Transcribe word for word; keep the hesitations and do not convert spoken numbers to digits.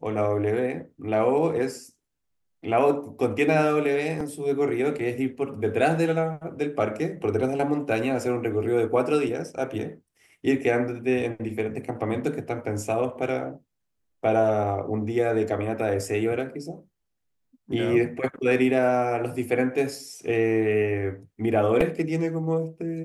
o la W. La O es, la O contiene la W en su recorrido, que es ir por detrás de la- del parque, por detrás de las montañas, hacer un recorrido de cuatro días a pie, ir quedándote en diferentes campamentos que están pensados para, para un día de caminata de seis horas quizás. Y Ya. después poder ir a los diferentes eh, miradores que tiene como este,